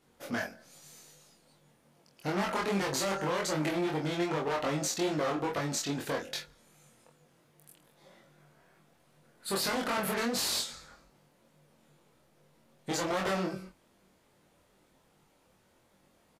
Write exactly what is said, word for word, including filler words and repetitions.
man. I'm not quoting the exact words, I'm giving you the meaning of what Einstein, Albert Einstein felt. So self-confidence is a modern